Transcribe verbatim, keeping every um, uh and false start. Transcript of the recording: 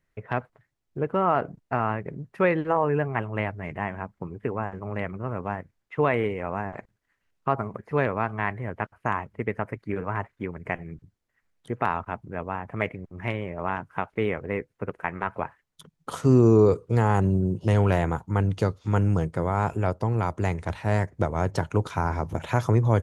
ครับแล้วก็เอ่อช่วยเล่าเรื่องงานโรงแรมหน่อยได้ไหมครับผมรู้สึกว่าโรงแรมมันก็แบบว่าช่วยแบบว่าเข้าสังช่วยแบบว่างานที่แบบทักษะที่เป็นซอฟต์สกิลหรือว่าฮาร์ดสกิลเหมือนกันหรือเปล่าครับแบบว่าทำไมถึงให้แบบว่าคาเฟ่แบบได้ประสบการณ์มากกว่าคืองานในโรงแรมอ่ะมันเกี่ยวมันเหมือนกับว่าเราต้องรับแรงกระแทกแบบว่าจากลูกค้าครับว่าถ้าเขาไม่พอ